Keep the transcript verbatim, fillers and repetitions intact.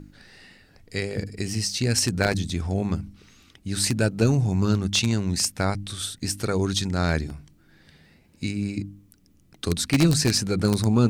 É, existia a cidade de Roma e o cidadão romano tinha um status extraordinário. E todos queriam ser cidadãos romanos.